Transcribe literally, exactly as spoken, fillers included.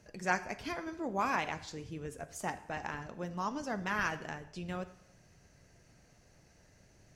exactly. I can't remember why actually he was upset, but uh, when llamas are mad, uh, do you know what